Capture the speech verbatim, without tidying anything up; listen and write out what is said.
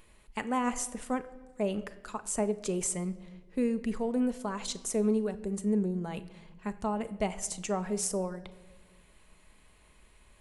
At last, the front rank caught sight of Jason, who, beholding the flash of so many weapons in the moonlight, had thought it best to draw his sword.